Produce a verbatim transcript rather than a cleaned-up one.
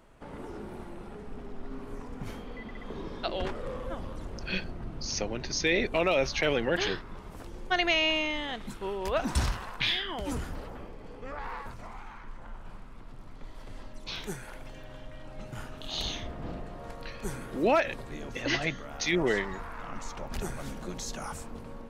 Uh-oh. Oh. Someone to save? Oh no, that's Traveling Merchant. Money Man! Oh. Ow! What am I doing? I'm stocked up on good stuff.